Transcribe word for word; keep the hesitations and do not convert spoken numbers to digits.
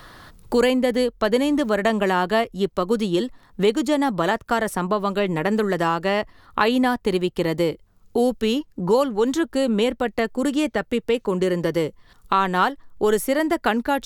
குறைந்தது பதினைந்து வருடங்களாக இப்பகுதியில் வெகுஜன பலாத்கார சம்பவங்கள் நடந்துள்ளதாக ஐ நா தெரிவிக்கிறது. உ பி கோல் ஒன்றுக்கு மேற்பட்ட குறுகிய தப்பிப்பைக் கொண்டிருந்தது, ஆனால் ஒரு சிறந்த கண்காட்சி